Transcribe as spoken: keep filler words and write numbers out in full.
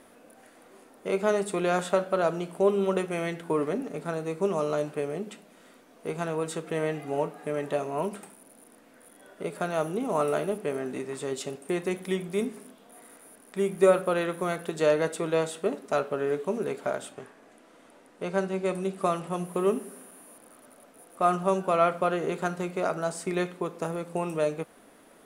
এখানে চলে আসার পর আপনি কোন মোডে পেমেন্ট করবেন এখানে দেখুন অনলাইন পেমেন্ট এখানে বলছে পেমেন্ট মোড পেমেন্ট অ্যামাউন্ট এখানে আপনি অনলাইনে পেমেন্ট দিতে চাইছেন পেতে ক্লিক দিন ক্লিক দেওয়ার পর এরকম একটা জায়গা চলে আসবে তারপর এরকম লেখা আসবে এখান থেকে আপনি কনফার্ম করুন কনফার্ম করার পরে এখান থেকে আপনার সিলেক্ট করতে হবে কোন ব্যাংকে